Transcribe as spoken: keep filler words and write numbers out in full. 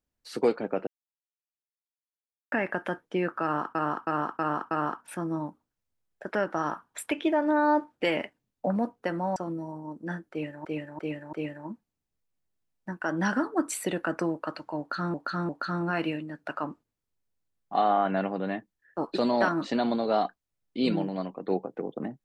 すごい買い方。使い方っていうか、あ、あ、あ、あ、その、例えば素敵だなーって思っても、その、なんていうのっていうのっていうのっていうのなんか長持ちするかどうかとかをかんかん考えるようになったかも。ああ、なるほどね。そう、その一旦、品物がいいうん、ものなのかどうかってことね。